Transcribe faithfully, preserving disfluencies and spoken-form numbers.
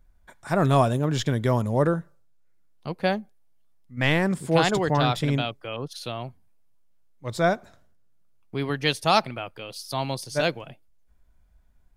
I don't know. I think I'm just going to go in order. Okay. Man forced to quarantine. Kind of were talking about ghosts, so. What's that? We were just talking about ghosts. It's almost a segue.